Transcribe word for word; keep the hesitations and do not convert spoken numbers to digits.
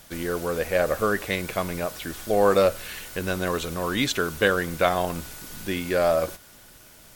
the year where they had a hurricane coming up through Florida, and then there was a nor'easter bearing down the uh,